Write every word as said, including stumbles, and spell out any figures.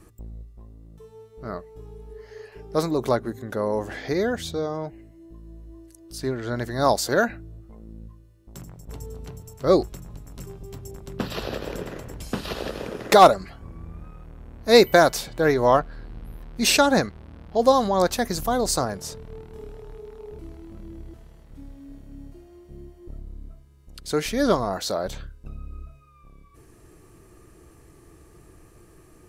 Oh. Doesn't look like we can go over here, so... Let's see if there's anything else here. Oh. Got him. Hey, Pat. There you are. You shot him. Hold on while I check his vital signs. So she is on our side.